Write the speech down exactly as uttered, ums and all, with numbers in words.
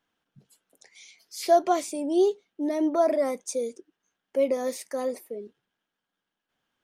Sopes i vi no emborratxen, però escalfen.